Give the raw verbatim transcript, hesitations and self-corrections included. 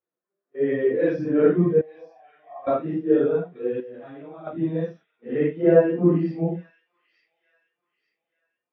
Eh, el señor Guterres, la parte izquierda, eh, Jairo Martínez, él es guía de turismo.